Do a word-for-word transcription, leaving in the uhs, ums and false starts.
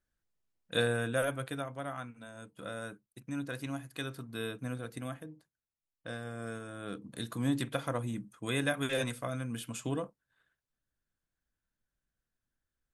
آه، لعبة كده عبارة عن آه، بتبقى اتنين وتلاتين واحد كده ضد اتنين وتلاتين واحد. آه، الكوميونتي بتاعها رهيب، وهي لعبة يعني فعلا مش مشهورة.